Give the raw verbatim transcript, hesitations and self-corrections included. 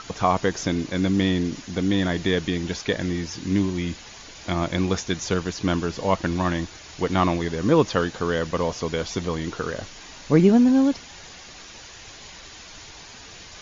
topics, and, and the main the main idea being just getting these newly uh, enlisted service members off and running with not only their military career but also their civilian career. Were you in the military?